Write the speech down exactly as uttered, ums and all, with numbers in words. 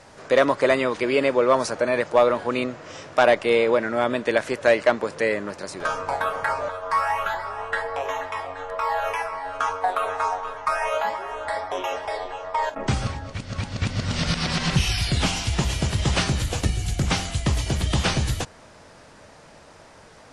Esperamos que el año que viene volvamos a tener Expo Agro en Junín para que, bueno, nuevamente la fiesta del campo esté en nuestra ciudad.